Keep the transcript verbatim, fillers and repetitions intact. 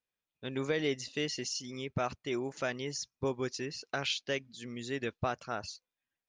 Le nouvel édifice est signé par Theophannis Bobotis, architecte du musée de Patras.